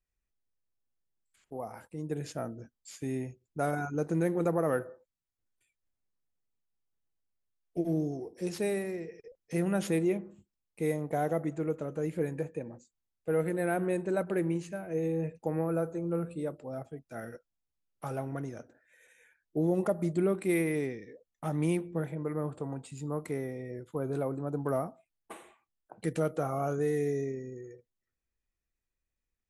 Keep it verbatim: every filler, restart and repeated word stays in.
Guau, qué interesante. Sí, la, la tendré en cuenta para ver. Uh, ese es una serie que en cada capítulo trata diferentes temas, pero generalmente la premisa es cómo la tecnología puede afectar a la humanidad. Hubo un capítulo que a mí, por ejemplo, me gustó muchísimo, que fue de la última temporada, que trataba de